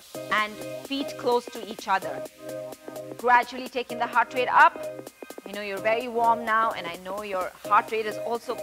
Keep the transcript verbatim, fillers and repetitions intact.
and feet close to each other. Gradually taking the heart rate up. I know you're very warm now, and I know your heart rate is also